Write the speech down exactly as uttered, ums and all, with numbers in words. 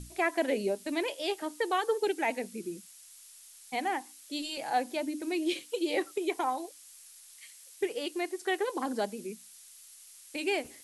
क्या कर रही हो? तो मैंने एक हफ्ते बाद उनको रिप्लाई करती थी, है ना, कि अ, कि अभी तो मैं ये ये यहाँ हूँ। फिर एक मैसेज करके मैं भाग जाती थी, ठीक है?